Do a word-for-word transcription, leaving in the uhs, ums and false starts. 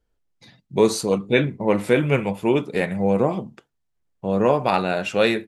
بص، هو الفيلم هو الفيلم المفروض يعني هو رعب. هو رعب على شوية